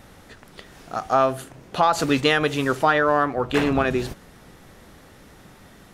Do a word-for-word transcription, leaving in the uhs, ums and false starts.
uh, of possibly damaging your firearm or getting one of these